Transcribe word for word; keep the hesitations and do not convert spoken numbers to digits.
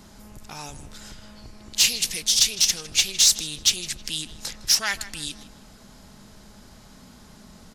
Um, change pitch, change tone, change speed, change beat, track beat.